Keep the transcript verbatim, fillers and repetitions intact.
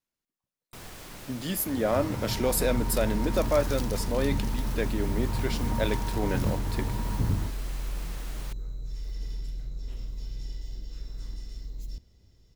In diesen Jahren erschloss er mit seinen Mitarbeitern das neue Gebiet der geometrischen Elektronenoptik.